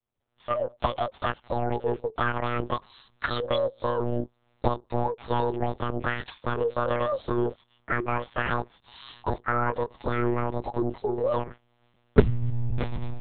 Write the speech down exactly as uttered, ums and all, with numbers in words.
So I expect you wouldn't go around it everything that they played with them back seven generations on both sides. It all gets downloaded into you.